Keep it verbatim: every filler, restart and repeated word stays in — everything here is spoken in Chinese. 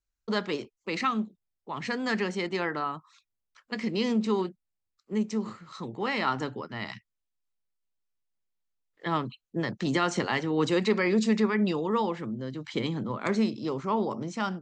的北北上广深的这些地儿的，那肯定就那就很很贵啊，在国内。然后那比较起来，就我觉得这边儿尤其这边儿牛肉什么的就便宜很多，而且有时候我们像